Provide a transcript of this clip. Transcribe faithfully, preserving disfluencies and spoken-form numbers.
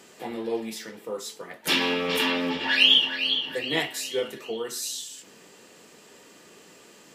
on the low E string first fret. Then next, you have the chorus